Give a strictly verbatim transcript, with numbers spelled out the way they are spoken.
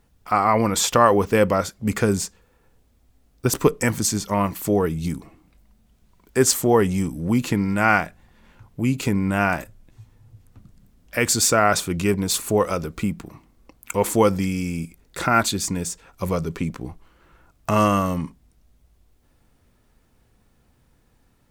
I want to start with that by, because let's put emphasis on for you. It's for you. We cannot, we cannot exercise forgiveness for other people or for the consciousness of other people. Um,